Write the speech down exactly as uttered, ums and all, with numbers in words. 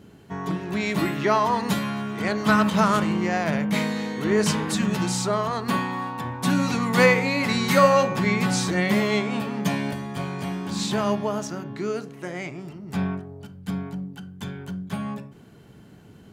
When we were young in my Pontiac, racing to the sun, to the radio we'd sing. It sure was a good thing.